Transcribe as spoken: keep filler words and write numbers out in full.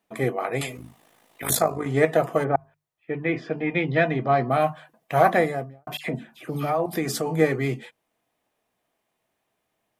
ခဲ့ပါတယ်။လူဆောင်ကိုရဲတပ်ဖွဲ့ကယနေ့စနေနေ့ညနေပိုင်းမှာဓာတ်ဒဏ်ရာများဖြင့်လူငါးဦးသေဆုံးခဲ့ပြီး